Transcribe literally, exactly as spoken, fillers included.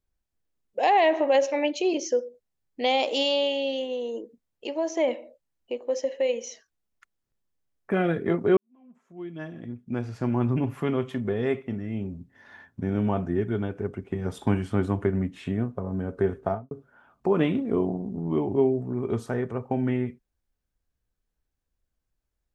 É, foi basicamente isso, né? E, e você? O que que você fez? Cara, eu, eu não fui, né? Nessa semana eu não fui no Outback, nem, nem no Madeira, né? Até porque as condições não permitiam, tava meio apertado. Porém, eu, eu, eu, eu saí para comer